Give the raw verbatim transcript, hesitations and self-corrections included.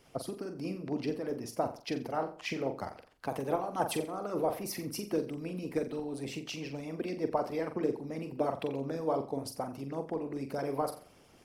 la sută din bugetele de stat, central și local. Catedrala Națională va fi sfințită duminică douăzeci și cinci noiembrie de Patriarhul Ecumenic Bartolomeu al Constantinopolului, care va